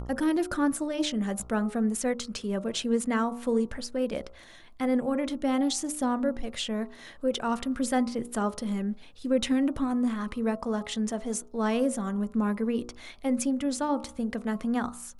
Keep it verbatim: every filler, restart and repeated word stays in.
A kind of consolation had sprung from the certainty of which he was now fully persuaded, and in order to banish the sombre picture which often presented itself to him, he returned upon the happy recollections of his liaison with Marguerite, and seemed resolved to think of nothing else.